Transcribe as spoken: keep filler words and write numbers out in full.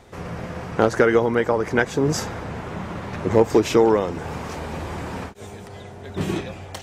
Now I just got to go home and make all the connections, and hopefully she'll run.